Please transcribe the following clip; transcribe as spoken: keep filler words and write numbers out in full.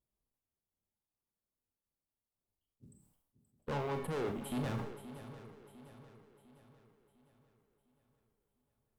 cho thử vị trí nào.